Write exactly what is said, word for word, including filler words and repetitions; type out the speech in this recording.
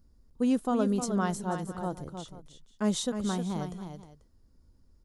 Will you follow me to my side of the cottage? I shook my head.